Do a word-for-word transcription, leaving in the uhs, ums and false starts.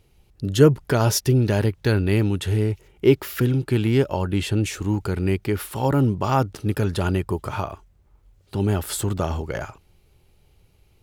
جب casting director نے مجھے ایک فلم کے لیے آڈیشن شروع کرنے کے فوراً بعد نکل جانے کو کہا تو میں افسردہ ہو گیا۔